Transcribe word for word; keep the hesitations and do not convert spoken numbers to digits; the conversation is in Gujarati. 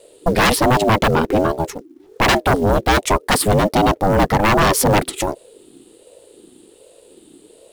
ગેરસમજ માટે માફી માંગુ છું, પરંતુ હું તે ચોક્કસ વિનંતીને પૂર્ણ કરવામાં અસમર્થ છું.